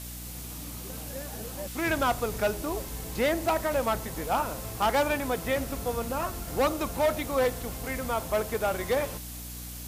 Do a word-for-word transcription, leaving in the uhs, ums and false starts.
Freedom app ಅಲ್ಲಿ ಕಲಿತು ಜೇನ್ ಸಾಕಣೆ ಮಾಡ್ತಿದ್ದೀರಾ? ಹಾಗಾದ್ರೆ ನಿಮ್ಮ ಜೇನ್ ತುಪ್ಪವನ್ನ ಒಂದು ಕೋಟಿಗೂ ಹೆಚ್ಚು ಫ್ರೀಡಮ್ ಆಪ್ ಬಳಕೆದಾರರಿಗೆ